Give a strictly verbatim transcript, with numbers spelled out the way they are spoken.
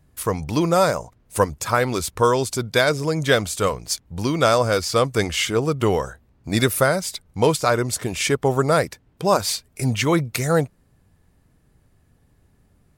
From Blue Nile, from timeless pearls to dazzling gemstones, Blue Nile has something she'll adore. Need it fast? Most items can ship overnight. Plus, enjoy guaranteed